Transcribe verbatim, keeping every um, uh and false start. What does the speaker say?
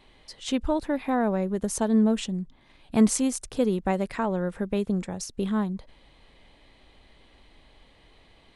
She pulled her hair away with a sudden motion, and seized Kitty by the collar of her bathing dress behind.